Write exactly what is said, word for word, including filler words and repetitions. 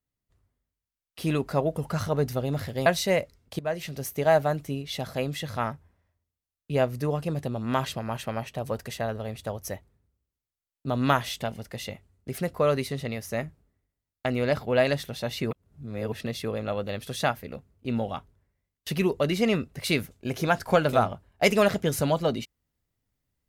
כאילו, קרו כל כך הרבה דברים אחרים. בגלל שקיבלתי שם את הסתירה, הבנתי שהחיים שלך יעבדו רק אם אתה ממש ממש ממש תעבוד קשה על הדברים שאתה רוצה. ממש תעבוד קשה. לפני כל אודישן שאני עושה, אני הולך אולי לשלושה שיעורים, מהירו שני שיעורים לעבוד עליהם, שלושה אפילו, עם מורה. שכאילו, אודישנים, תקשיב, לכמעט כל דבר. הייתי גם הולך לפרסומות לאודישן.